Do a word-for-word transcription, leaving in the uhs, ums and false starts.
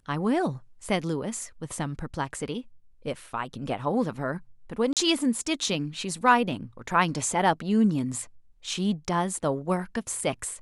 "I will," said Louis, with some perplexity, "if I can get hold of her. But when she isn't stitching, she's writing or trying to set up unions. She does the work of six.